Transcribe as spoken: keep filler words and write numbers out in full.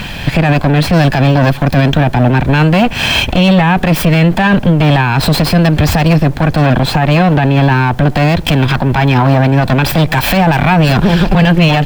de Comercio del Cabildo de Fuerteventura, Paloma Hernández, y la presidenta de la Asociación de Empresarios de Puerto del Rosario, Daniela Ploteguer, que nos acompaña hoy, ha venido a tomarse el café a la radio. Buenos días.